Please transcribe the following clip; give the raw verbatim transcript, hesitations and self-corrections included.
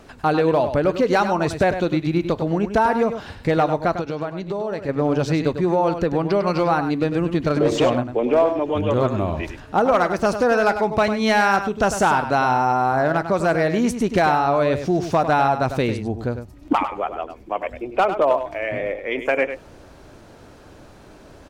all'Europa, e lo chiediamo a un esperto di diritto comunitario che è l'avvocato Giovanni Dore, che abbiamo già sentito più volte. Buongiorno Giovanni, benvenuto in trasmissione. Buongiorno, buongiorno, buongiorno a tutti. Allora, questa storia della compagnia tutta sarda è una cosa realistica o è fuffa da, da Facebook? Ma guarda, vabbè, intanto è, è interessante